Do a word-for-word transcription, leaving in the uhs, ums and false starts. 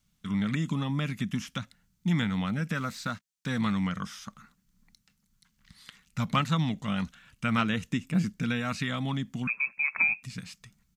ja liikunnan merkitystä nimenomaan etelässä teemanumerossaan. Tapansa mukaan tämä lehti käsittelee asiaa monipuolisesti.